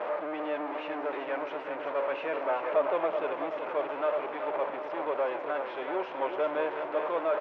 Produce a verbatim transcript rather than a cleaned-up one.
Imieniem księdza Janusza Stanisława-Pasierba pan Tomasz Czerwiński, koordynator biegu papieskiego, daje znać, że już możemy dokonać